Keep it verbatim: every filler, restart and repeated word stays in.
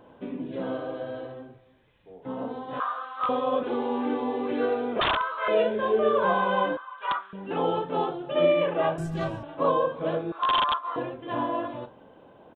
Låt oss bli raska och